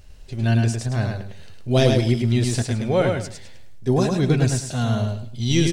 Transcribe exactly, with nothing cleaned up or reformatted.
to even understand why we even use certain words. The word we're going to uh, use